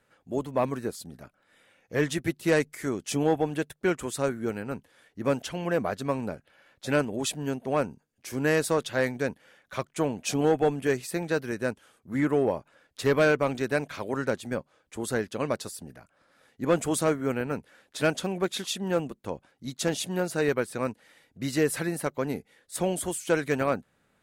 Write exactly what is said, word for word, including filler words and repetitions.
모두 마무리됐습니다. 엘지비티아이큐 증오범죄특별조사위원회는 이번 청문회 마지막 날 지난 오십 년 동안 준해에서 자행된 각종 증오범죄 희생자들에 대한 위로와 재발 방지에 대한 각오를 다지며 조사 일정을 마쳤습니다. 이번 조사위원회는 지난 천구백칠십 년부터 이천십 년 사이에 발생한 미제 살인사건이 성소수자를 겨냥한